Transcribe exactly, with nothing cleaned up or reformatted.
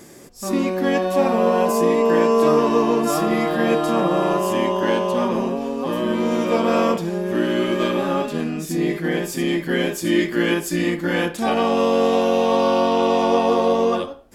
Secret tunnel, secret tunnel, secret tunnel, secret tunnel, through the mountain, through the mountain, secret, secret, secret, secret tunnel.